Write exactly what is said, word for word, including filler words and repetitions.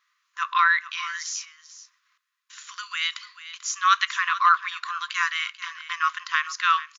The art is fluid. It's not the kind of art where you can look at it and, and oftentimes go,